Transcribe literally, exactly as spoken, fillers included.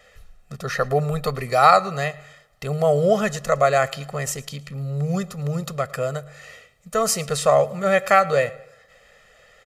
doutor Charbot, muito obrigado, né? Tenho uma honra de trabalhar aqui com essa equipe muito, muito bacana. Então, assim, pessoal, o meu recado é: